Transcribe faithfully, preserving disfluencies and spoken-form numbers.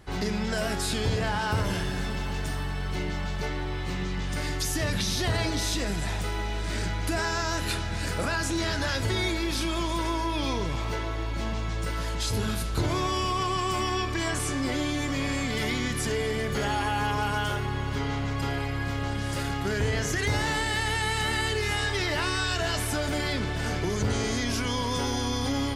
Иначе я всех женщин так возненавижу, что вкупе с ними и тебя презрением яростным унижу.